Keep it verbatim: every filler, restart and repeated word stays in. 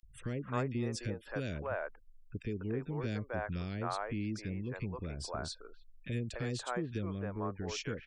Frightened Indians had fled, but they lured them back with knives, beads, and looking glasses, and enticed two of them on board their ship.